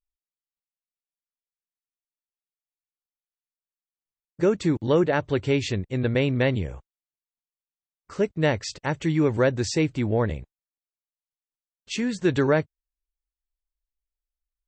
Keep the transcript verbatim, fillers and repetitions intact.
Go to Load Application in the main menu. Click Next after you have read the safety warning. Choose the direct